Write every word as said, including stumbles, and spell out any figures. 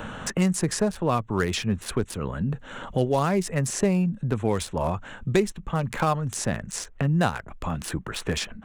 In successful operation in Switzerland, a wise and sane divorce law based upon common sense and not upon superstition.